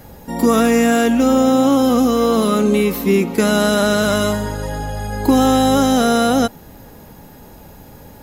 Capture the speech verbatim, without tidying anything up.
kwa yalonifika kwa